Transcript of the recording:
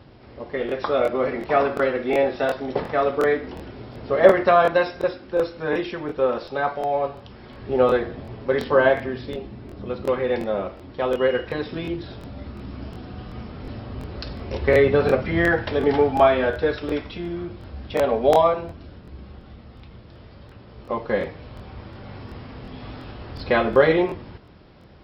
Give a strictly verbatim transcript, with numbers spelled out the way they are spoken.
Okay, let's uh, go ahead and calibrate again. It's asking me to calibrate. So every time, that's that's that's the issue with the Snap-on, you know, they, but it's for accuracy. So let's go ahead and uh, calibrate our test leads. Okay, it doesn't appear. Let me move my uh, test lead to channel one. Okay, it's calibrating.